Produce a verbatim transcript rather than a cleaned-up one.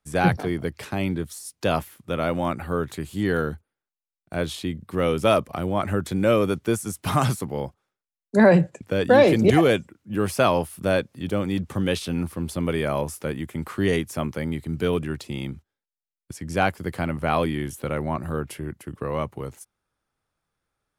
exactly the kind of stuff that I want her to hear as she grows up. I want her to know that this is possible. Right. That you right. can yes. do it yourself, that you don't need permission from somebody else, that you can create something, you can build your team. It's exactly the kind of values that I want her to to grow up with.